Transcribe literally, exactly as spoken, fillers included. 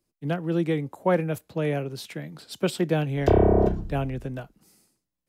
You're not really getting quite enough play out of the strings, especially down here, down near the nut.